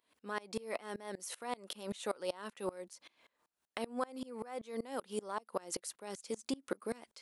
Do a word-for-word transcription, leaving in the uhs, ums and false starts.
My dear M M's friend came shortly afterwards, and when he read your note he likewise expressed his deep regret.